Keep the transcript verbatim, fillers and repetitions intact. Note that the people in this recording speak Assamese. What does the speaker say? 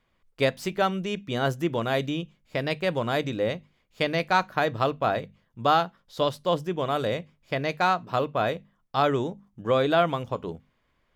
কেপচিকাম দি পিঁয়াজ দি বনাই দি সেনেকে বনাই দিলে সেনেকা খাই ভাল পায় বা চচ টচ দি বনালে সেনেকা ভাল পায় আৰু ব্ৰইলাৰ মাংসটো